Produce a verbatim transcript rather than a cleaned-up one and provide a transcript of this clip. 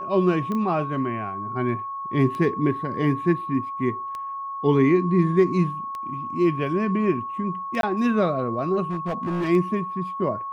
Onlar için malzeme yani. Hani ense, mesela ensest ilişki olayı dizide iz, irdelenebilir. Çünkü yani ne zararı var? Nasıl toplumda ensest ilişki var.